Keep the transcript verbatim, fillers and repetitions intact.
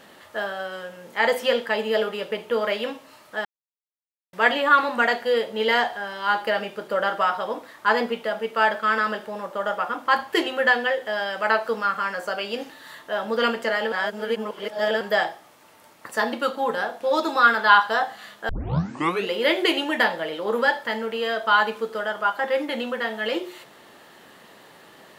அரசியல் கைதிகளுடைய பெற்றோரையும் வள்ளிகாமம் வடக்கு நில ஆக்கிரமிப்பு தொடர்பாகவும் அதன் பிட்ட பிற்பாடு காணாமல் போனோர் தொடர்பாகவும் பத்து நிமிடங்கள் வடக்கு மாகாண சபையின் முதலமைச்சர் இந்த சந்திப்பு கூட போதுமானதாக இல்லை. இரண்டு நிமிடங்களில் ஒருவர் தன்னுடைய பாதிப்பு தொடர்பாக ரெண்டு நிமிடங்களில்